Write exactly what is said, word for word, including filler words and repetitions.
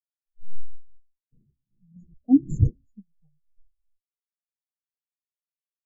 американский футбол.